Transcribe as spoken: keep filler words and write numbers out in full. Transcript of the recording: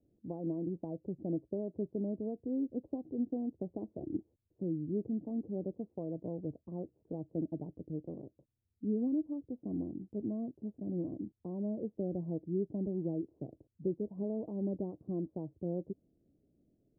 Why ninety-five percent of therapists in their directory accept insurance for sessions, so you can find care that's affordable without stressing about the paperwork. You want to talk to someone, but not just anyone. Alma is there to help you find a right fit. Visit hello alma dot com slash therapy.